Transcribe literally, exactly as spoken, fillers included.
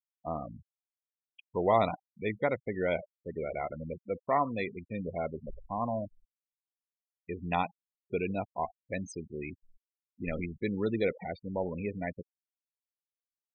um, for a while, and they've got to figure out figure that out. I mean, the, the problem they, they continue to have is McConnell is not good enough offensively. You know, he's been really good at passing the ball. When he has matchups